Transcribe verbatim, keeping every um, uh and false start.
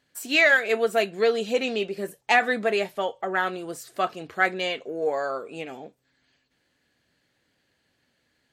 This year, it was, like, really hitting me because everybody I felt around me was fucking pregnant or, you know,